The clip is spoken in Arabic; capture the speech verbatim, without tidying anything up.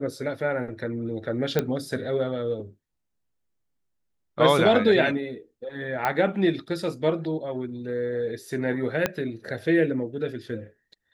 بس لا فعلا كان كان مشهد مؤثر قوي قوي قوي. اه بس ده برضو حقيقي. يعني آه، عجبني القصص برضو او ال- السيناريوهات الخفيه اللي موجوده في الفيلم.